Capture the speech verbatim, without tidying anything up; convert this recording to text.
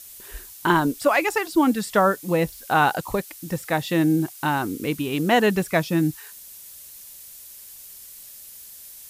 Um, so I guess I just wanted to start with uh, a quick discussion, um, maybe a meta discussion